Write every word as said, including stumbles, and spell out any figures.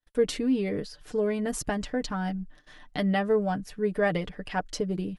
For two years, Florina spent her time and never once regretted her captivity.